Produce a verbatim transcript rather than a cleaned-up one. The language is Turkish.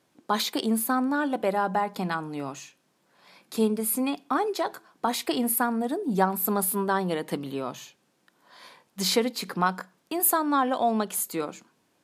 başka insanlarla beraberken anlıyor. Kendisini ancak başka insanların yansımasından yaratabiliyor. Dışarı çıkmak, insanlarla olmak istiyor.